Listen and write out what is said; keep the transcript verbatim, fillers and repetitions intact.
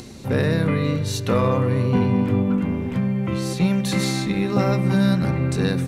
fairy story. You seem to see love in a different